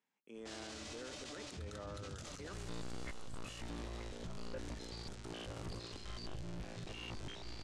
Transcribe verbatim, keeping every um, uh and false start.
And they're, they're great. They are here.